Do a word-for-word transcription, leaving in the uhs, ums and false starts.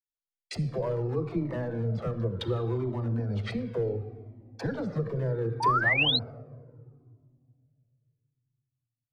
people are looking at it in terms of, do I really want to manage people? They're just looking at it as, I want to